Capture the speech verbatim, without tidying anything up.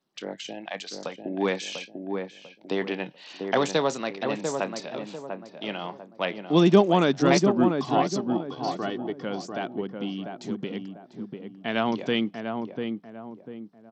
direction. I just like wish, like wish they didn't. I wish there wasn't like an incentive, you know, like. Well, they don't want to address the root cause, the root cause, right? Because that would be too big, too big. And I don't think, and I don't think, I don't think.